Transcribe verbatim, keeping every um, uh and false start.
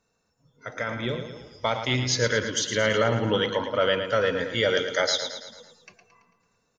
A cambio, Patty se reducirá el ángulo de compraventa de energía del caso.